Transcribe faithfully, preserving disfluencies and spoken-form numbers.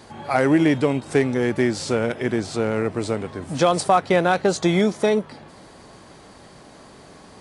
I really don't think it is, uh, it is uh, representative. John Sfakianakis, do you think